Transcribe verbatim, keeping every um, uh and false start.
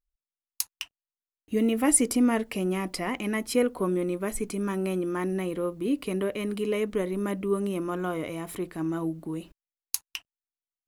Yunivasiti mar Kenyatta en achiel kuom yunivasiti mang'eny man Nairobi kendo en gi librari maduong'ie moloyo e Afrika ma Ugwe.